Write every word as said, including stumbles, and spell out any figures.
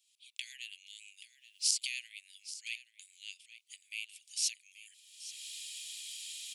He darted among them, scattering them right and left, and made for the sycamore.